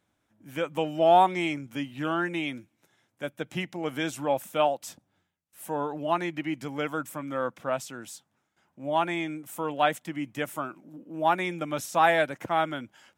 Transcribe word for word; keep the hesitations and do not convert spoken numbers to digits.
the, the longing, the yearning that the people of Israel felt for wanting to be delivered from their oppressors, wanting for life to be different, wanting the Messiah to come and